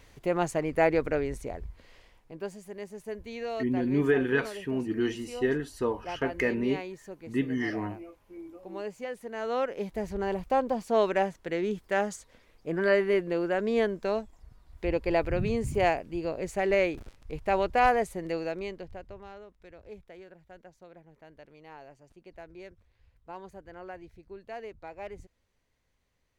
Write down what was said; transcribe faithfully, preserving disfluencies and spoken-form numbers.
Sistema sanitario provincial. Une nouvelle version du logiciel sort chaque année début juin. Como decía el senador, esta es una de las tantas obras previstas en una ley de endeudamiento, pero que la provincia, digo, esa ley está votada, ese endeudamiento está tomado, pero esta y otras tantas obras no están terminadas, así que también vamos a tener la dificultad de pagar ese...